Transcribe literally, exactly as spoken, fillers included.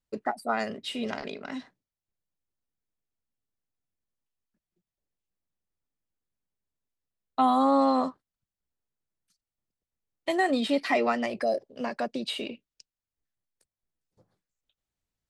打算去哪里买？哦，哎，那你去台湾哪一个哪个地区？